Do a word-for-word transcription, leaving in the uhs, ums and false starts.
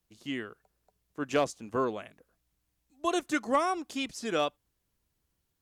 here for Justin Verlander. But if DeGrom keeps it up,